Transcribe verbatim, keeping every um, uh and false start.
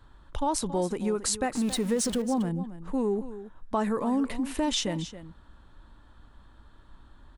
Possible that you expect me to visit a woman who, by her own confession,